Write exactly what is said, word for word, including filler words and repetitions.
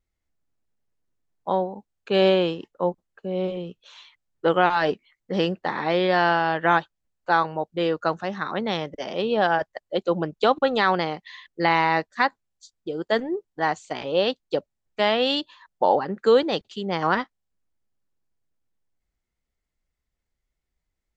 Ok, ok. Được rồi, hiện tại ờ, rồi, còn một điều cần phải hỏi nè để ờ, để tụi mình chốt với nhau nè, là khách dự tính là sẽ chụp cái bộ ảnh cưới này khi nào á?